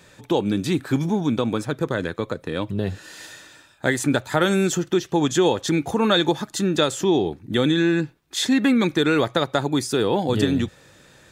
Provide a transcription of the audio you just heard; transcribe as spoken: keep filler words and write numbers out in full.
또 없는지 그 부분도 한번 살펴봐야 될 것 같아요. 네. 알겠습니다. 다른 소식도 짚어보죠. 지금 코로나십구 확진자 수 연일 칠백 명대를 왔다 갔다 하고 있어요. 어제는 예. 육